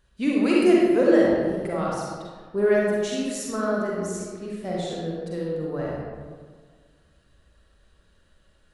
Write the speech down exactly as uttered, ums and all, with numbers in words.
"You wicked villain," he gasped, whereat the chief smiled in a sickly fashion and turned away.